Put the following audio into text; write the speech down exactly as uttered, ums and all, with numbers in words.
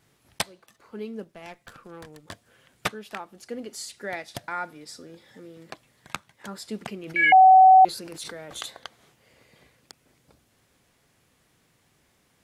like, putting the back chrome. First off, it's gonna get scratched, obviously. I mean, how stupid can you be? It obviously get scratched.